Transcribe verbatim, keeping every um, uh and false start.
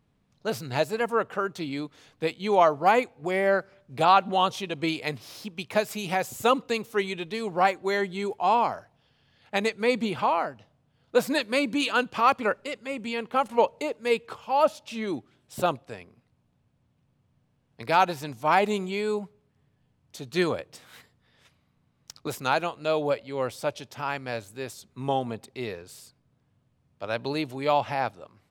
Listen, has it ever occurred to you that you are right where God wants you to be, and he, because he has something for you to do right where you are? And it may be hard. Listen, it may be unpopular. It may be uncomfortable. It may cost you something. And God is inviting you to do it. Listen, I don't know what your such a time as this moment is, but I believe we all have them.